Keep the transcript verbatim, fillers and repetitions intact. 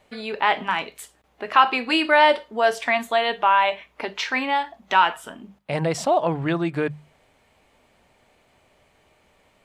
You at Night. The copy we read was translated by Katrina Dodson. And I saw a really good